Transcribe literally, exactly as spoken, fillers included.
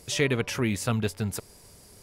shade of a tree some distance